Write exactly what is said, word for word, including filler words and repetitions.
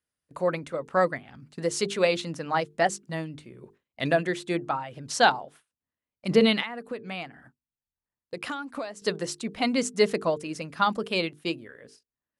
according to a program, to the situations in life best known to and understood by himself, and in an adequate manner. The conquest of the stupendous difficulties and complicated figures,